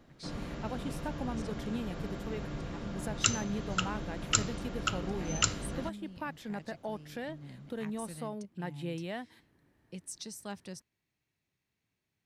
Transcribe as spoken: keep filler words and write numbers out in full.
A właśnie z taką mamy do czynienia, kiedy człowiek zaczyna niedomagać, wtedy kiedy choruje, to właśnie patrzy na te oczy, które niosą nadzieję.